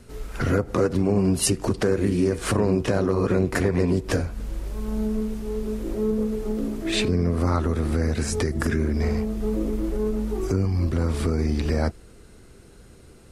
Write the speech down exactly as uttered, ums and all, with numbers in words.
Răpăd munții cu tărie fruntea lor încremenită și în valuri verzi de grâne îmblă văile